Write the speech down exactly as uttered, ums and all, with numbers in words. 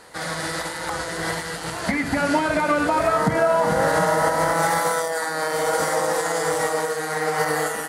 Cristian Muérgano, el más rápido.